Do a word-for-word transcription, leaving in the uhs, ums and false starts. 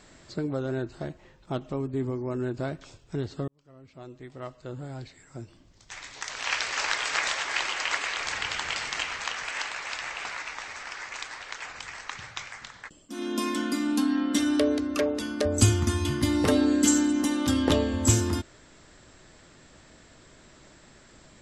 સંગ બધાને થાય, આત્માબુદ્ધિ ભગવાનને થાય અને સર્વ પ્રકાર શાંતિ પ્રાપ્ત થાય. આશીર્વાદ.